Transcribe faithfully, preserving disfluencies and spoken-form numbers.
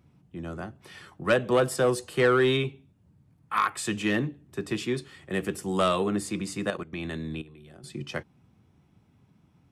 You know that? Red blood cells carry oxygen to tissues, and if it's low in a C B C, that would mean anemia. So you check